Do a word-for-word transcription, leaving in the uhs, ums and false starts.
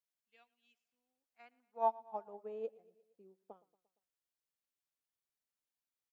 Leong Yee-Soo, Anne Wong Holloway and Xiu Fang.